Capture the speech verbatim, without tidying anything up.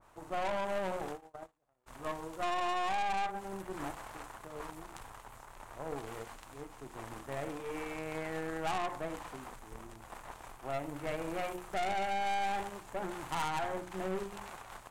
go as I rode on into Mexico. Oh, it, it was in the year of eighty-three when J H. Benson hired me